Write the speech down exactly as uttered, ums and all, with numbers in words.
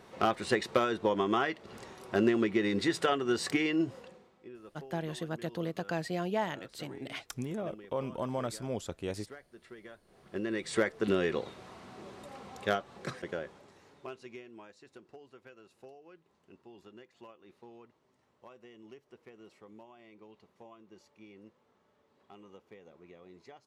after it's exposed by my mate, and then we get in just under the skin. Tarjosivat ja tuli takaisin ja on jäänyt sinne. Niin on, on monessa muussakin. Ja siis... And then extract the needle. Cut. Okay. Once again, my assistant pulls the feathers forward and pulls the neck slightly forward. I then lift the feathers from my angle to find the skin under the feather. We go in just